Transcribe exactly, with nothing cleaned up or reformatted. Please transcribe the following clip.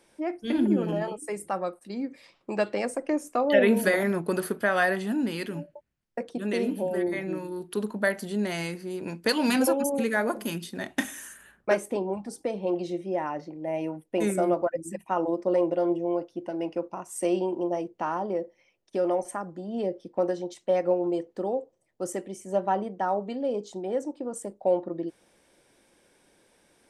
E é frio, né? Não Uhum. sei se estava frio. Ainda tem essa questão Era ainda. inverno, quando eu fui pra lá era janeiro. Que Janeiro, perrengue. inverno, tudo coberto de neve. Pelo menos eu consegui ligar água Gente, quente, né? mas tem muitos perrengues de viagem, né? Eu pensando Sim. agora que você falou, tô lembrando de um aqui também que eu passei em- na Itália, que eu não sabia que quando a gente pega um metrô, você precisa validar o bilhete, mesmo que você compre o bilhete.